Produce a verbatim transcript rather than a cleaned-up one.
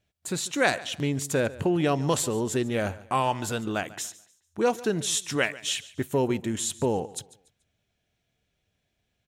To stretch means to pull your muscles in your arms and legs. We often stretch before we do sport.